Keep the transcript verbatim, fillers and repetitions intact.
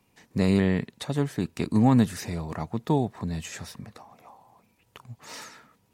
내일 찾을 수 있게 응원해주세요 라고 또 보내주셨습니다. 야, 또